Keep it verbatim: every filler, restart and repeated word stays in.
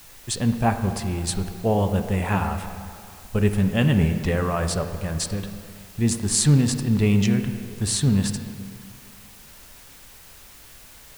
and faculties with all that they have. But if an enemy dare rise up against it, it is the soonest endangered, the soonest